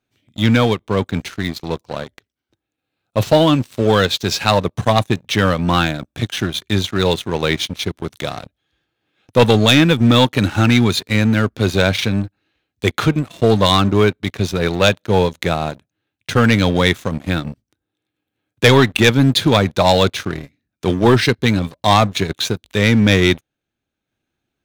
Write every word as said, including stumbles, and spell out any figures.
You know what broken trees look like. A fallen forest is how the prophet Jeremiah pictures Israel's relationship with God. Though the land of milk and honey was in their possession, they couldn't hold on to it because they let go of God, turning away from Him. They were given to idolatry, the worshiping of objects that they made